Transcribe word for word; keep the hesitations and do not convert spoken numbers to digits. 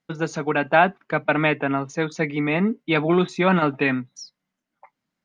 de seguretat que permeten el seu seguiment i evolució en el temps.